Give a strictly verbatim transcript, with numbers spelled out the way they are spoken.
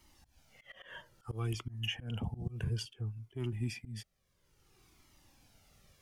A wise man shall hold his tongue till he sees evil.